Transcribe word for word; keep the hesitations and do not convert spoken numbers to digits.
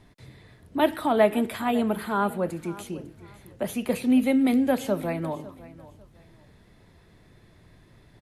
Mae'r coleg yn cau am yr haf wedi dydd Llun, felly gallwn ni ddim mynd â'r llyfrau yn ôl.